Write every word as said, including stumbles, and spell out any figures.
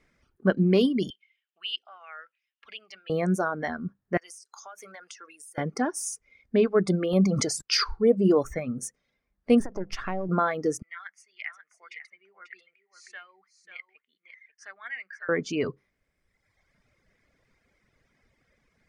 But maybe we are putting demands on them that is causing them to resent us. Maybe we're demanding just trivial things, things that their child mind does not see as important. Maybe we're being so, so nitpicky. So I want to encourage you.